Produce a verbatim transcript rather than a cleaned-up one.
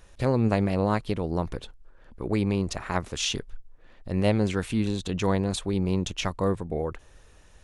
Tell them they may like it or lump it, but we mean to have the ship, and them as refuses to join us we mean to chuck overboard.